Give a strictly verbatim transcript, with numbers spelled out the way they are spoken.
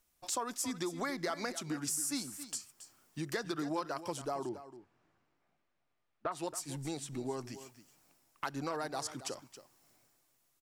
authority the way they are meant to be received, you get the reward that comes with that role. That's what it means to be worthy. I did not write that scripture.